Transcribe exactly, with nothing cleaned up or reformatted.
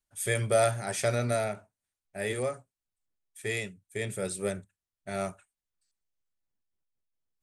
فين بقى عشان انا. ايوه. فين فين في اسبانيا؟ اه.